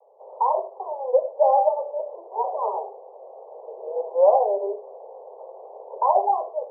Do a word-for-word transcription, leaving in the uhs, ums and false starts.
I found this job on a fifty ten line. Variety. I want to